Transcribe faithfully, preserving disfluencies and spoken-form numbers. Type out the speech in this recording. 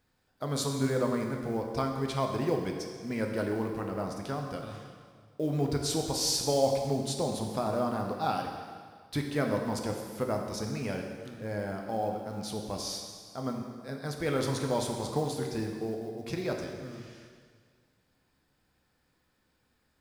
Ja, men som du redan var inne på, Tankovic hade det jobbigt med Gagliolo på den här vänsterkanten. Och mot ett så pass svagt motstånd som Färöarna ändå är, tycker jag ändå att man ska förvänta sig mer eh, av en så pass, ja, men, en, en spelare som ska vara så pass konstruktiv och, och, och kreativ. Mm.